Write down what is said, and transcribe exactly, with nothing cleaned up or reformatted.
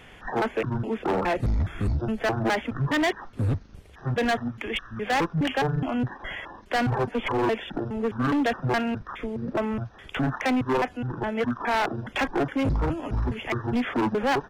Hafe Fußarbeit. Und dann war ich im Internet, bin da durch die Seiten gegangen und dann habe ich halt gesehen, dass man zu ähm, Todkandidaten in Amerika Kontakt aufnehmen kann und habe ich eigentlich nie früher gesagt.